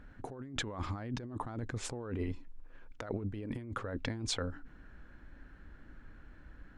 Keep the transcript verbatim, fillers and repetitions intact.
According to a high democratic authority, that would be an incorrect answer.